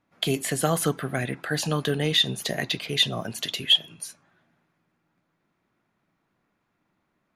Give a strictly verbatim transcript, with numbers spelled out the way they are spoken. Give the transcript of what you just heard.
Gates has also provided personal donations to educational institutions.